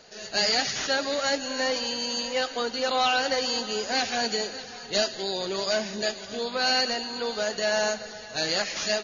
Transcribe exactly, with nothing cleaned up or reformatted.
أَيَحْسَبُ أَن لَّن يَقْدِرَ عَلَيْهِ أَحَدٌ يَقُولُ أَهْلَكْتُ مَالًا لُّبَدًا أَيَحْسَبُ